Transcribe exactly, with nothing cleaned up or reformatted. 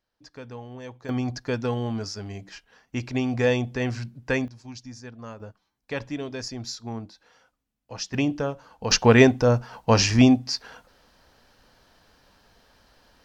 De cada um é o caminho de cada um, meus amigos, e que ninguém tem, tem de vos dizer nada. Quer tiram o décimo segundo aos trinta, aos quarenta, aos vinte,